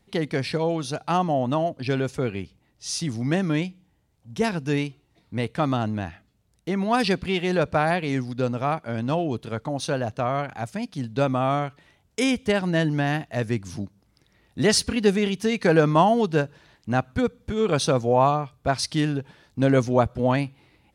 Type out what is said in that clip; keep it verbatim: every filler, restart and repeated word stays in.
quelque chose en mon nom, je le ferai. Si vous m'aimez, gardez mes commandements. Et moi, je prierai le Père et il vous donnera un autre consolateur afin qu'il demeure éternellement avec vous. L'Esprit de vérité que le monde n'a pas pu recevoir parce qu'il ne le voit point